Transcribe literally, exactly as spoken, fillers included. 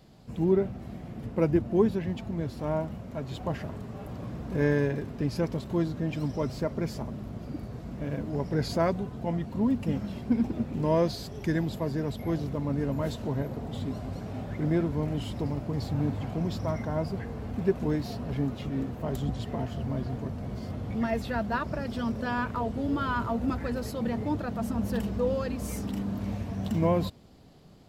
para depois a gente começar a despachar. É, tem certas coisas que a gente não pode ser apressado. É, o apressado come cru e quente. Nós queremos fazer as coisas da maneira mais correta possível. Primeiro vamos tomar conhecimento de como está a casa e depois a gente faz os despachos mais importantes. Mas já dá para adiantar alguma, alguma coisa sobre a contratação de servidores? Nós